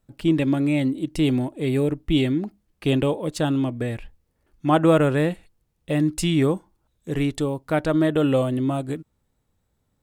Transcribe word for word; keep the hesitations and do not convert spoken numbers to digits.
kinde mang'eny itimo e yor piem kendo ochan maber. Madwarore en tiyo, rito kata medo lony mag